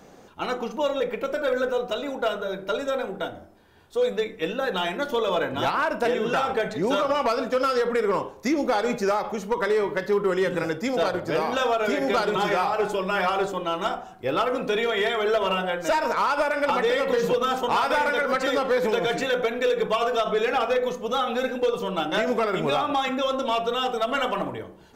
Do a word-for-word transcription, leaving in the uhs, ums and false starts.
ஆனால் குஷ்பு அவர்களை கிட்டத்தட்ட வெளில தள்ளி விட்டாங்க, தள்ளி தானே விட்டாங்க. சோ இந்த எல்லா நான் என்ன சொல்ல வரேன்னா யார் தள்ளி விட்டா யூகமா பதில் சொன்னா அது எப்படி இருக்கணும்? திமுக அறிவிச்சுதா குஷ்பு கலிய கட்சி விட்டு வெளியேத்துறேன்னு? திமுக அறிவிச்சுதா? திமுக அறிவிச்சுதா? யாரு சொன்னா யாரு சொன்னானா எல்லாருக்கும் தெரியும் ஏன் வெளில வராங்க சார். ஆதாரங்கள் மட்டும் பேசுவதா சொன்னாங்க. ஆதாரங்கள் மட்டும் தான் பேசுவாங்க. இந்த கட்சியில பெண்களுக்கு பாதுகாப்பு இல்லைன்னு அதே குஷ்பு தான் அங்க இருக்கும்போது சொன்னாங்க. திமுக இங்க வந்து மாத்துனா அது நம்ம என்ன பண்ண முடியும்?